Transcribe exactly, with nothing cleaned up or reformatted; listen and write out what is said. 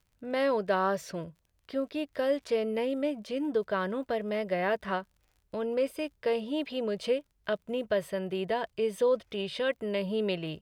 मैं उदास हूँ क्योंकि कल चेन्नई में जिन दुकानों पर मैं गया था, उनमें से कहीं भी मुझे अपनी पसंदीदा इज़ोद टी शर्ट नहीं मिली।